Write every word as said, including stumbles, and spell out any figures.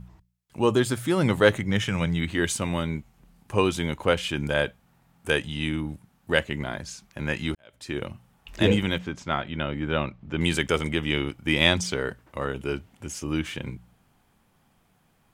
Well, there's a feeling of recognition when you hear someone posing a question that that you recognize and that you have too. And yeah. even if it's not, you know, you don't, the music doesn't give you the answer or the, the solution,